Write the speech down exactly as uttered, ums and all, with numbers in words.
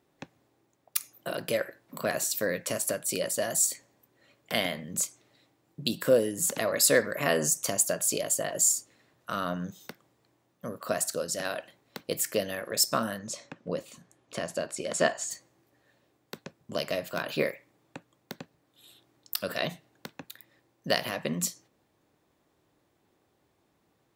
a GET request for test.css, and because our server has test.css, um, a request goes out, it's gonna respond with test.css, like I've got here. Okay, that happened.